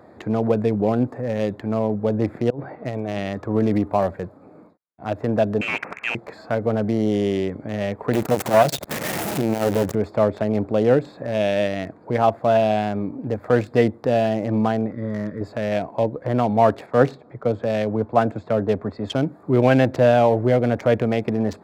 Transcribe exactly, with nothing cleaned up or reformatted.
to know what they want, uh, to know what they feel, and uh, to really be part of it. I think that the next weeks are going to be uh, critical for us in order to start signing players. Uh, we have um, the first date uh, in mind uh, is uh, uh, no, March first, because uh, we plan to start the preseason. We wanted, uh, we are going to try to make it in